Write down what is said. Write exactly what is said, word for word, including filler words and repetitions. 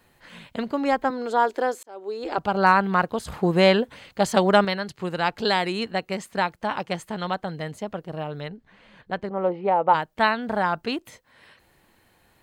Hem convidat amb nosaltres avui a parlar en Marcos Judel, que segurament ens podrà aclarir de què es tracta aquesta nova tendència, perquè realment la tecnologia va tan ràpid